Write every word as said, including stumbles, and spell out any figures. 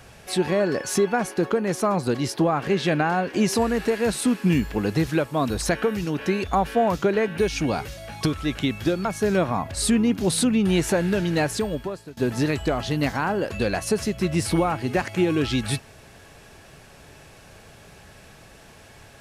Ses vastes connaissances de l'histoire régionale et son intérêt soutenu pour le développement de sa communauté en font un collègue de choix. Toute l'équipe de Marcel-Laurent s'unit pour souligner sa nomination au poste de directeur général de la Société d'histoire et d'archéologie du